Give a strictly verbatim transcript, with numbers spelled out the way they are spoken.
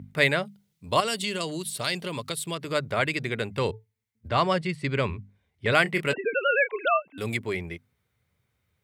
పైన బాలాజీరావు సాయంత్రం అకస్మాత్తుగా దాడికి దిగడంతో దామాజీ శిబిరం ఎలాంటి ప్రతిఘటన లేకుండా లొంగిపోయింది.